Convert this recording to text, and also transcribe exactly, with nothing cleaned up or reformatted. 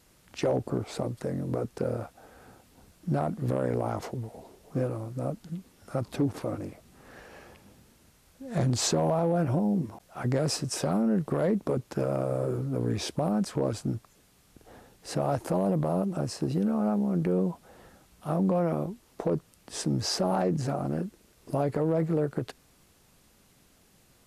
joke or something, but uh, not very laughable, you know, not, not too funny. And so I went home. I guess it sounded great, but uh, the response wasn't. So I thought about it, and I said, you know what I'm going to do? I'm going to put some sides on it, like a regular guitar.